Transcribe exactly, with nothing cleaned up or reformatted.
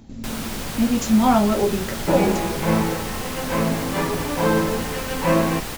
Maybe tomorrow it will be good.